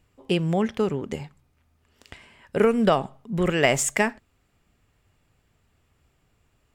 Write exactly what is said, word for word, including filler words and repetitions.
e molto rude. Rondò burlesca